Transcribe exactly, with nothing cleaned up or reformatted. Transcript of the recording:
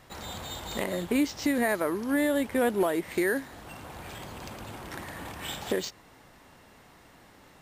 And these two have a really good life here. There's